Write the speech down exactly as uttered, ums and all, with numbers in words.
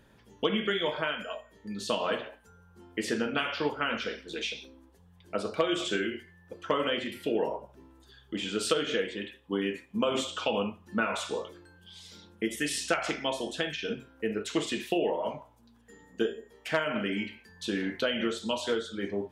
When you bring your hand up from the side, it's in a natural handshake position, as opposed to the pronated forearm, which is associated with most common mouse work. It's this static muscle tension in the twisted forearm that can lead to dangerous musculoskeletal